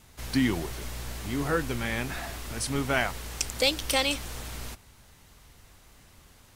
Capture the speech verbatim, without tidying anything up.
Deal with it. You heard the man. Let's move out. Thank you, Kenny.